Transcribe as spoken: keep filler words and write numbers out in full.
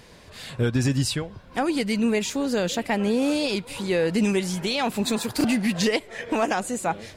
Euh, des éditions ? Ah oui, il y a des nouvelles choses chaque année et puis euh, des nouvelles idées en fonction surtout du budget. Voilà, c'est ça.